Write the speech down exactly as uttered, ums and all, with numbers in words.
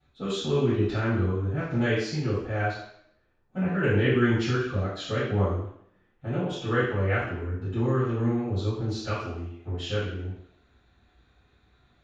So slowly did time go, and half the night seemed to have passed, when I heard a neighboring church clock strike one, and almost directly afterward the door of the room was opened stealthily and was shut again.